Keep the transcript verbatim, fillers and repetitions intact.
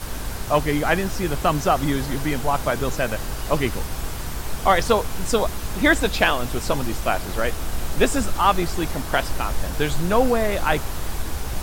Okay, I didn't see the thumbs up. You was you're being blocked by Bill's head there. Okay, cool. All right, so so here's the challenge with some of these classes, right? This is obviously compressed content. There's no way I